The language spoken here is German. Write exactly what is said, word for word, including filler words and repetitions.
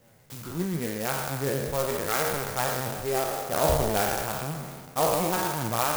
die Grüne, ja, die wir in Folge drei von dreißig ja, ja auch begleitet hatten. Auch die hatten Wahl